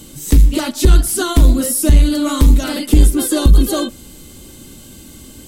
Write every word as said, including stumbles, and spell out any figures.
Got Chuck's on with Saint Laurent. Gotta kiss myself, I'm so